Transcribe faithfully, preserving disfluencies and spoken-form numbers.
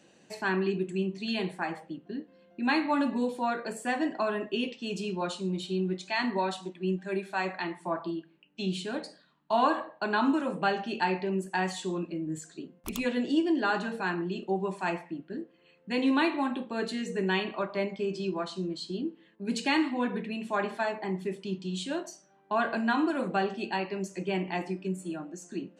family between three and five people, you might want to go for a seven or an eight kilogram washing machine which can wash between thirty-five and forty t-shirts or a number of bulky items as shown in the screen. If you're an even larger family, over five people, then you might want to purchase the nine or ten kilogram washing machine which can hold between forty-five and fifty t-shirts or a number of bulky items, again as you can see on the screen.